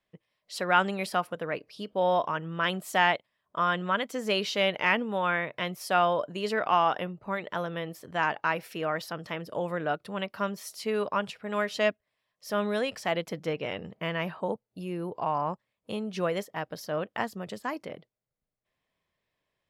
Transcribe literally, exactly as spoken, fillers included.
surrounding yourself with the right people, on mindset, on monetization, and more. And so these are all important elements that I feel are sometimes overlooked when it comes to entrepreneurship. So I'm really excited to dig in, and I hope you all enjoy this episode as much as I did.